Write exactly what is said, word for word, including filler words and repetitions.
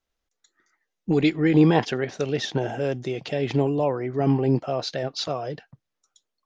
Would it really matter if the listener heard the occasional lorry rumbling past outside?